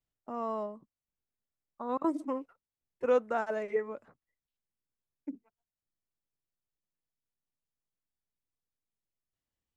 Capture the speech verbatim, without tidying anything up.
اه. اه. ترد عليا بقى.